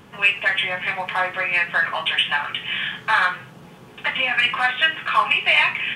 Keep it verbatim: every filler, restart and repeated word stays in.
Wait, Doctor Youngkin will probably bring you in for an ultrasound. Um, if you have any questions, call me back.